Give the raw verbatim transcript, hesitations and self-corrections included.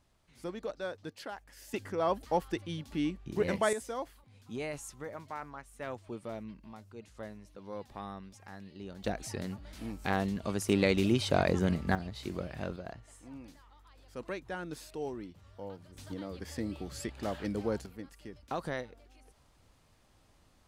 So we got the, the track Sick Love off the E P, written yes. by yourself? Yes, written by myself with um, my good friends, the Royal Palms and Leon Jackson. Mm. And obviously Lady Lisha is on it now, she wrote her verse. Mm. So break down the story of, you know, the single Sick Love in the words of Vince Kid. Okay.